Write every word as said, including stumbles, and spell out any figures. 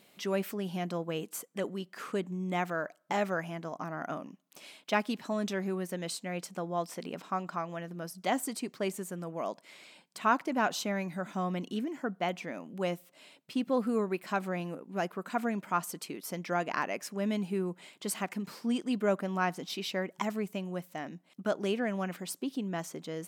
joyfully handle weights that we could never, ever handle on our own. Jackie Pullinger, who was a missionary to the walled city of Hong Kong, one of the most destitute places in the world, talked about sharing her home and even her bedroom with people who were recovering, like recovering prostitutes and drug addicts, women who just had completely broken lives, and she shared everything with them. But later in one of her speaking messages,